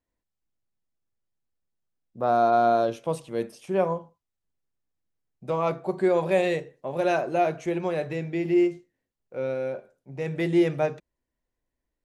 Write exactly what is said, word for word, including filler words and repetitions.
Bah, je pense qu'il va être titulaire, hein. Dans, quoique, en vrai, en vrai là, là, actuellement, il y a Dembélé, euh, Dembélé, Mbappé.